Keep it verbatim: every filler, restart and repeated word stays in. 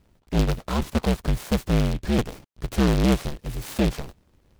and with obstacles consistently repeated, determination is essential.